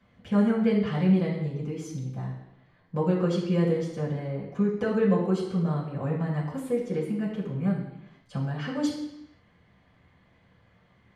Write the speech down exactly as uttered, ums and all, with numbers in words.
변형된 발음이라는 얘기도 있습니다. 먹을 것이 귀하던 시절에 굴떡을 먹고 싶은 마음이 얼마나 컸을지를 생각해보면 정말 하고 싶